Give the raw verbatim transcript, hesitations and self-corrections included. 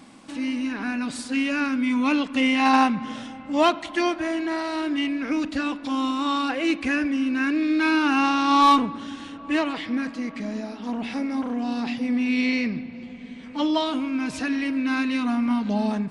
فيه على الصيام والقيام واكتبنا من عتقائك من النار برحمتك يا أرحم الراحمين. اللهم سلمنا لرمضان